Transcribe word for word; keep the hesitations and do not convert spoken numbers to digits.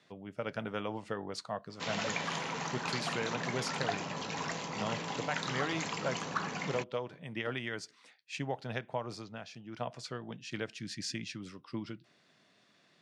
So we've had a kind of a love affair with West Cork as a family, with Cleestrail and to West Kerry. You know, go back to Mary, like without doubt, in the early years, she worked in headquarters as National Youth Officer. When she left U C C, she was recruited